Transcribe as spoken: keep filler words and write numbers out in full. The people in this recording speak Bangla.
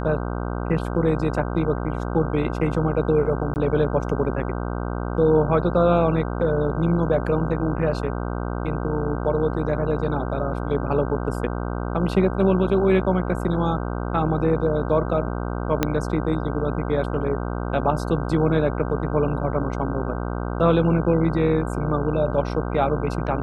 মাস্টার শেষ করে যে চাকরি বাকরি করবে সেই সময়টা তো এরকম লেভেলের কষ্ট করে থাকে। তো হয়তো তারা অনেক আহ, নিম্ন ব্যাকগ্রাউন্ড থেকে উঠে আসে, কিন্তু পরবর্তী দেখা যায় যে না, তারা আসলে ভালো করতেছে। আমি সেক্ষেত্রে বলবো যে ওই রকম একটা সিনেমা আমাদের আহ, দরকার সব ইন্ডাস্ট্রিতেই, যেগুলো থেকে আসলে আহ, বাস্তব জীবনের একটা প্রতিফলন ঘটানো সম্ভব হয়। তাহলে মনে করবি যে সিনেমাগুলা দর্শককে আরো বেশি টান